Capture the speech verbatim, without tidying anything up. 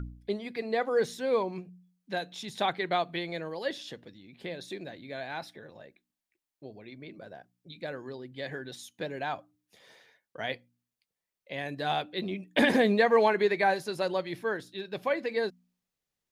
And you can never assume that she's talking about being in a relationship with you. You can't assume that. You got to ask her, like, well, what do you mean by that? You got to really get her to spit it out, right? And uh, and you never want to be the guy that says, I love you first. The funny thing is,